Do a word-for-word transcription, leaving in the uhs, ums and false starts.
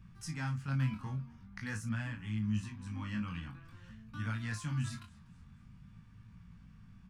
Petite gamme flamenco, klezmer et musique du Moyen-Orient. Les variations musicales